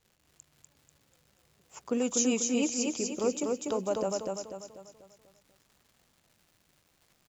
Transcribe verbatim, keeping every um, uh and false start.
включи фиксики против тоботов